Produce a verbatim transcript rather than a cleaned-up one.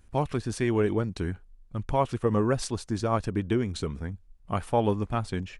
Partly to see where it went to, and partly from a restless desire to be doing something, I followed the passage.